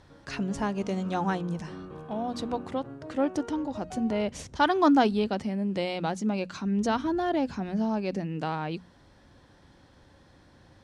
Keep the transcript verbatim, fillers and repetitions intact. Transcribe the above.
감사하게 되는 영화입니다. 어, 제법 그렇, 그럴듯한 것 같은데 다른 건 다 이해가 되는데 마지막에 감자 하나를 감사하게 된다. 이